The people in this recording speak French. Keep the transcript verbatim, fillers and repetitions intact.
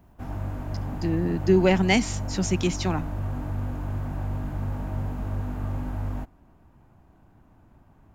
de, de awareness sur ces questions-là.